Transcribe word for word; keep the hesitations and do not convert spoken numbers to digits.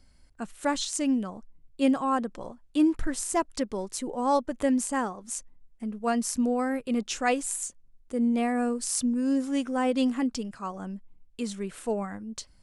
A fresh signal, inaudible, imperceptible to all but themselves, and once more, in a trice, the narrow, smoothly gliding hunting column is reformed.